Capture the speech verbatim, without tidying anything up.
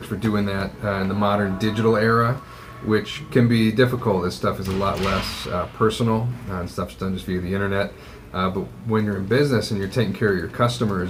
for doing that uh, in the modern digital era, which can be difficult as stuff is a lot less uh, personal uh, and stuff's done just via the internet. Uh, but when you're in business and you're taking care of your customers,